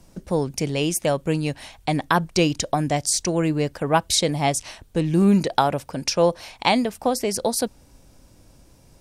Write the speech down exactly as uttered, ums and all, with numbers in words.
delays. They'll bring you an update on that story where corruption has ballooned out of control. And of course, there's also